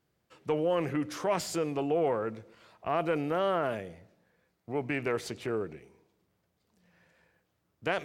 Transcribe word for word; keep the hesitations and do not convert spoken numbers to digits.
The one who trusts in the Lord, Adonai, will be their security. That